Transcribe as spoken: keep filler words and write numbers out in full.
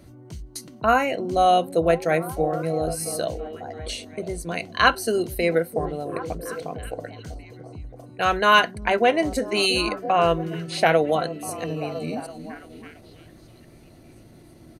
I love the wet dry formula so much. It is my absolute favorite formula when it comes to Tom Ford. Now I'm not, I went into the um, shadow ones, and I mean these.